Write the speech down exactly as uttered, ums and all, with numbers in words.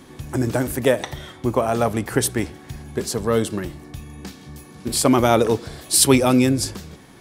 And then don't forget, we've got our lovely crispy bits of rosemary. And some of our little sweet onions.